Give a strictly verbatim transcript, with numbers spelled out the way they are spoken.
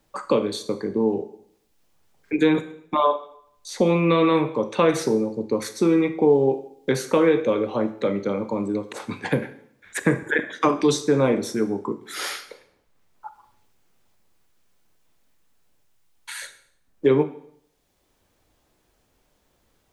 区下でしたけど、全然そんな、そんななんか大層なことは普通にこう、エスカレーターで入ったみたいな感じだったんで、全然ちゃんとしてないですよ、僕。いや、僕、